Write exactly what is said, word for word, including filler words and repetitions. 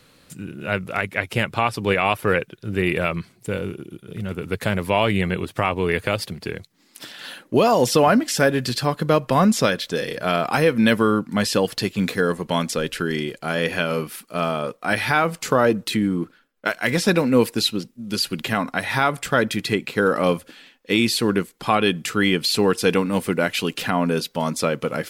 I, I, I can't possibly offer it the um, the you know the, the kind of volume it was probably accustomed to. Well, so I'm excited to talk about bonsai today. Uh, I have never myself taken care of a bonsai tree. I have uh, I have tried to. I guess I don't know if this was this would count. I have tried to take care of a sort of potted tree of sorts. I don't know if it would actually count as bonsai, but I